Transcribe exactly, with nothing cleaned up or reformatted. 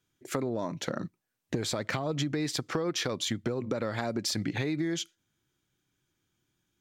for the long term. Their psychology-based approach helps you build better habits and behaviors